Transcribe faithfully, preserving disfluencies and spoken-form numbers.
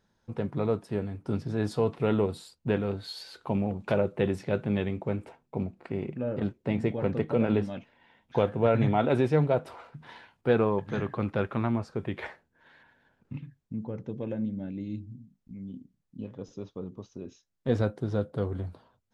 contempla la opción. Entonces es otro de los, de los como características a tener en cuenta, como que Claro, el ten un se cuente cuarto con para el es- animal. cuarto para animal, así sea un gato, pero, pero contar con la mascotica. Un cuarto para el animal y, y, y el resto de espacio para ustedes. Exacto, exacto, Julián.